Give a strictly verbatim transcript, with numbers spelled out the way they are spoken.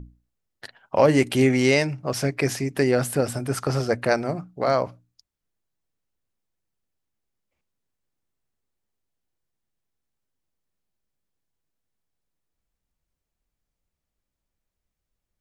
Oye, qué bien. O sea que sí te llevaste bastantes cosas de acá, ¿no? Wow.